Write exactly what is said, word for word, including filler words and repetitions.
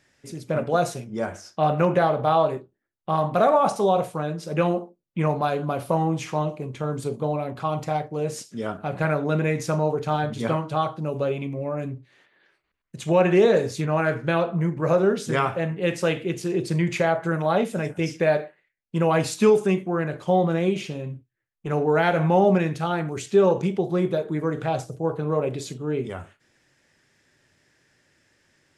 It's, it's been a blessing. Yes. Uh, no doubt about it. Um, but I lost a lot of friends. I don't, you know, my, my phone shrunk in terms of going on contact lists. Yeah. I've kind of eliminated some over time. Just yeah. don't talk to nobody anymore. And it's what it is, you know, and I've met new brothers and, yeah. and it's like, it's, it's a new chapter in life. And yes. I think that, you know, I still think we're in a culmination. You know, we're at a moment in time where still people believe that we've already passed the fork in the road. I disagree. Yeah.